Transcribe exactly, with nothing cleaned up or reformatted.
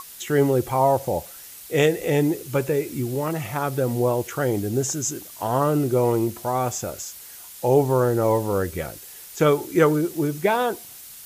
extremely powerful. And, and, but they, you want to have them well trained. And this is an ongoing process over and over again. So, you know, we, we've got